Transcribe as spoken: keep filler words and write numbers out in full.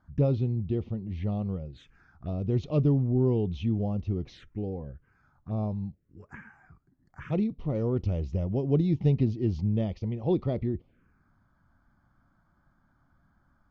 dozen different genres. Uh, there's other worlds you want to explore. Um, how do you prioritize that? What What do you think is is next? I mean, holy crap, you're